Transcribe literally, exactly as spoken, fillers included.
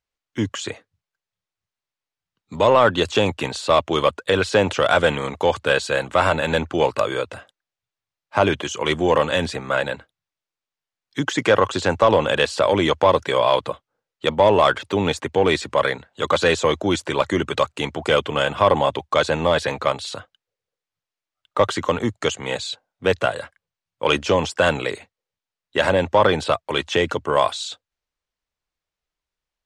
yksi. Ballard ja Jenkins saapuivat El Centro Avenuen kohteeseen vähän ennen puolta yötä. Hälytys oli vuoron ensimmäinen. Yksikerroksisen talon edessä oli jo partioauto, ja Ballard tunnisti poliisiparin, joka seisoi kuistilla kylpytakkiin pukeutuneen harmaatukkaisen naisen kanssa. Kaksikon ykkösmies, vetäjä, oli John Stanley, ja hänen parinsa oli Jacob Ross.